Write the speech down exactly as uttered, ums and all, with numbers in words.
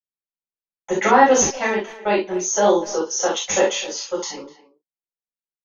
The drivers carried the freight themselves over such treacherous footing.